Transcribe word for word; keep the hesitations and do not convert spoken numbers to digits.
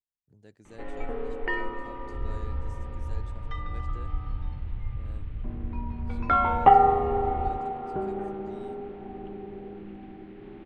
in der Gesellschaft nicht gut ankommt, weil das die Gesellschaft nicht möchte. Ähm, so Leute, Leute anzukämpfen, die